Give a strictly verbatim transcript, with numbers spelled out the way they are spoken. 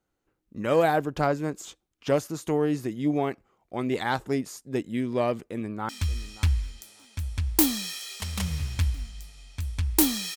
No advertisements, just the stories that you want on the athletes that you love in the night.